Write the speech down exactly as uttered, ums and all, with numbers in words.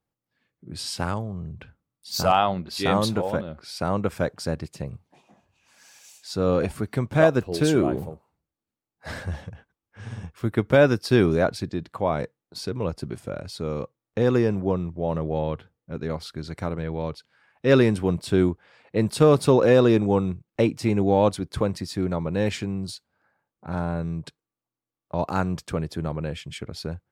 It was sound. Sound. Sound, sound effects. Sound effects editing. So if we compare that the two, if we compare the two, they actually did quite similar, to be fair. So Alien won one award at the Oscars, Academy Awards. Aliens won two. In total, Alien won eighteen awards with twenty-two nominations, and or and twenty-two nominations, should I say?